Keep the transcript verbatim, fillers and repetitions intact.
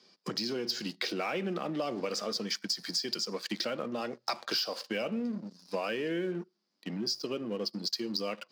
Und die soll jetzt für die kleinen Anlagen, wobei das alles noch nicht spezifiziert ist, aber für die kleinen Anlagen abgeschafft werden, weil die Ministerin, weil das Ministerium sagt,